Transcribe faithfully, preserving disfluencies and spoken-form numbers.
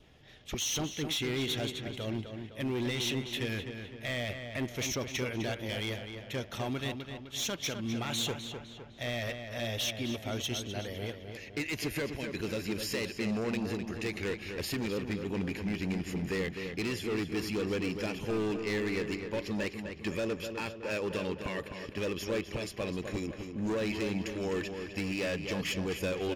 So something serious has to be done in relation to uh, infrastructure in that area to accommodate such a massive uh, uh, scheme of houses in that area. It, it's a fair point, because as you've said, in mornings in particular, assuming a lot of people are going to be commuting in from there, it is very busy already. That whole area, the bottleneck develops at uh, O'Donnell Park, develops right past Ballymacool, right in toward the uh, junction with uh, Old